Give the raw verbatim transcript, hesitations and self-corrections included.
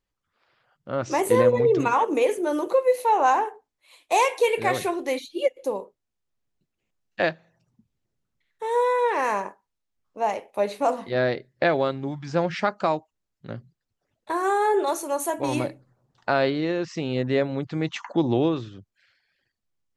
Nossa, Mas ele é é um muito. animal mesmo? Eu nunca ouvi falar. É aquele É, ué. cachorro do Egito? É. Ah, vai, pode falar. E aí, é, o Anubis é um chacal, né? Ah, nossa, eu não Bom, mas sabia. aí, assim, ele é muito meticuloso